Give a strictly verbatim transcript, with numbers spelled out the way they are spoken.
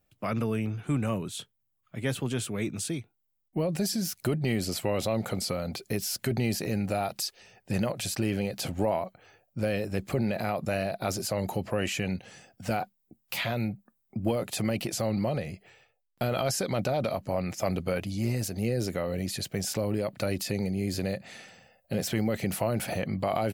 bundling, who knows? I guess we'll just wait and see. Well, this is good news as far as I'm concerned. It's good news in that they're not just leaving it to rot. They're, they're putting it out there as its own corporation that can work to make its own money. And I set my dad up on Thunderbird years and years ago, and he's just been slowly updating and using it, and it's been working fine for him. But I've